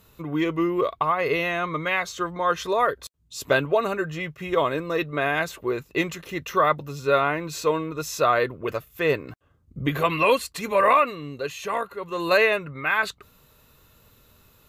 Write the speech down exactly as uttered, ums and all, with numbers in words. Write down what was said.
Weeaboo, I am a master of martial arts. Spend one hundred G P on inlaid mask with intricate tribal designs sewn into the side with a fin. Become Los Tiburon, the shark of the land masked